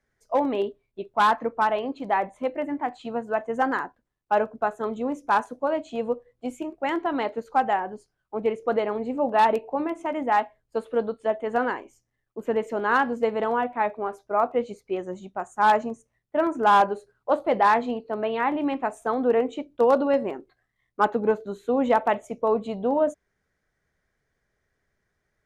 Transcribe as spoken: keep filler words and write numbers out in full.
ou M E I, e quatro para entidades representativas do artesanato, para ocupação de um espaço coletivo de cinquenta metros quadrados, onde eles poderão divulgar e comercializar seus produtos artesanais. Os selecionados deverão arcar com as próprias despesas de passagens, translados, hospedagem e também alimentação durante todo o evento. Mato Grosso do Sul já participou de duas